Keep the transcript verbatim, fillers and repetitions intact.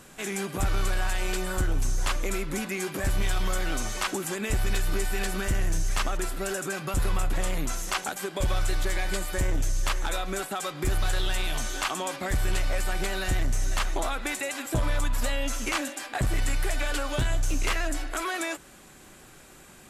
Do you poppin', but I ain't heard him. M E B, do you pass me, I murder him. We finessing this bitch and this man. My bitch pull up and buckle my pants. I tip up off the track, I can't stand. I got meals, top of bills by the lamb. I'm more person than ass, I can't land. Oh, I bitch, they just told me everything. Yeah, I take the crack out of the wacky. Yeah, I'm in this.